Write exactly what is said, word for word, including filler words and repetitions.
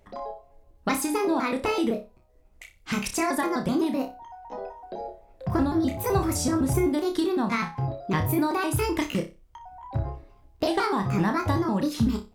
早稲田のアルタイル、白鳥座のデネブ。このみっつの星を結んでできるのが夏の大三角、江川七夕の織姫。